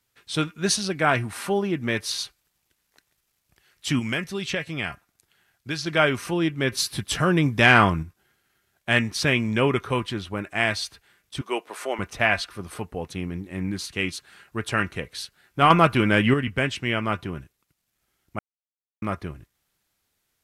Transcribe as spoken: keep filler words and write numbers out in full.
So this is a guy who fully admits to mentally checking out. This is a guy who fully admits to turning down and saying no to coaches when asked to go perform a task for the football team, in, in this case, return kicks. No, I'm not doing that. You already benched me. I'm not doing it. I'm not doing it.